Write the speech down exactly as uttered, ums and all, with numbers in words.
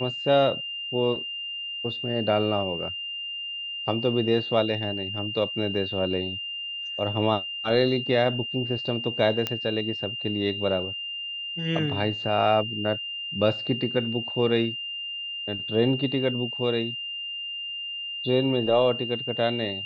समस्या वो उसमें डालना होगा। हम तो विदेश वाले हैं नहीं, हम तो अपने देश वाले ही। और हमारे लिए क्या है, बुकिंग सिस्टम तो कायदे से चलेगी सबके लिए एक बराबर। अब हम्म। भाई साहब, न बस की टिकट बुक हो रही, न ट्रेन की टिकट बुक हो रही। ट्रेन में जाओ टिकट कटाने,